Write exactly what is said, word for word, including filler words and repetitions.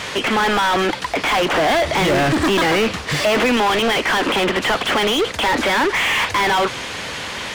make my mum tape it, and, yeah. you know, every morning when it came to the top twenty countdown, and I would